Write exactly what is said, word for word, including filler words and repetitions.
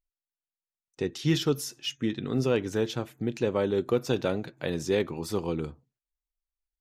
Der Tierschutz spielt in unserer Gesellschaft mittlerweile Gott sei Dank eine sehr große Rolle.